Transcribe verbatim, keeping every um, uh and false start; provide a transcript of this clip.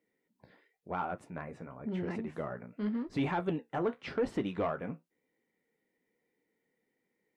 Wow, that's nice, an electricity nice. garden. Mm-hmm. So you have an electricity garden.